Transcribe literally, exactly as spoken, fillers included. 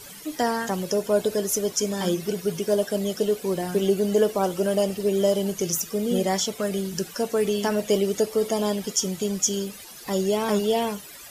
ఇంకా తమతో పాటు కలిసి వచ్చిన ఐదుగురు బుద్ధి గల కన్యకలు కూడా పెళ్లి విందులో పాల్గొనడానికి వెళ్లారని తెలుసుకుని నిరాశపడి దుఃఖపడి తమ తెలివి తక్కువతనానికి చింతించి అయ్యా అయ్యా